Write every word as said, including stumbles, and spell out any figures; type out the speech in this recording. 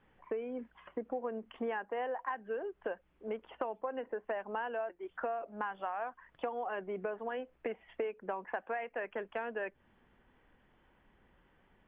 c'est pour une clientèle adulte, mais qui ne sont pas nécessairement là, des cas majeurs, qui ont euh, des besoins spécifiques. Donc, ça peut être quelqu'un de